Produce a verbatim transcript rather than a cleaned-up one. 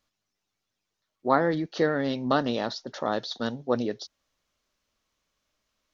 "Why are you carrying money?" asked the tribesman when he had